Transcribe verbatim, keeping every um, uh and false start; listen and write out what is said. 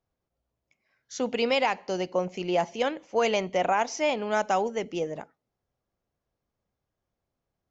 Su primer acto de conciliación fue el enterrarse en un ataúd de piedra.